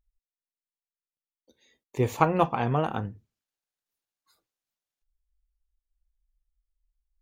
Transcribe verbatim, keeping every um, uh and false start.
Wir fangen noch einmal an.